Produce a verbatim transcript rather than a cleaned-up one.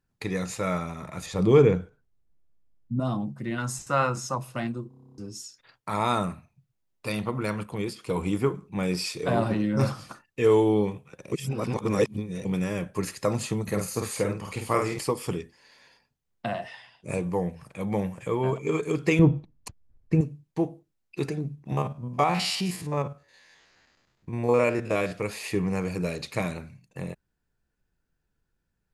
Criança assustadora? Não, criança sofrendo coisas. Ah, tem problemas com isso, porque é horrível, mas É eu. horrível. Eu. Hoje não é, né? Por isso que tá no filme Criança Sofrendo, porque faz a gente sofrer. É, É bom, é bom. Eu, é. eu, eu tenho, tenho pouco, eu tenho uma baixíssima moralidade pra filme, na verdade, cara.